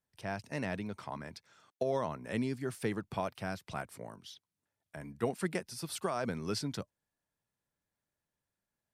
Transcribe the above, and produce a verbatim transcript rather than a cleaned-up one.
and adding a comment, or on any of your favorite podcast platforms. And don't forget to subscribe and listen to